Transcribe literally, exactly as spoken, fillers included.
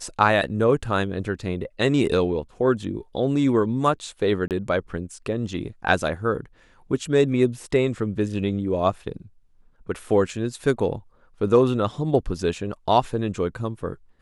I at no time entertained any ill will towards you, only you were much favoured by Prince Genji, as I heard, which made me abstain from visiting you often. But fortune is fickle, for those in a humble position often enjoy comfort,